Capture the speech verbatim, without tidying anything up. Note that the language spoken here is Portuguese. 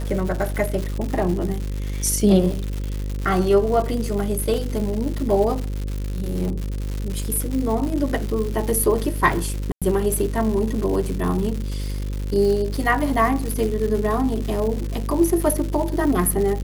porque não dá pra ficar sempre comprando, né? Sim. É, aí eu aprendi uma receita muito boa, é, eu esqueci o nome do, do, da pessoa que faz, mas é uma receita muito boa de brownie, e que na verdade o segredo do brownie é, o, é como se fosse o ponto da massa, né?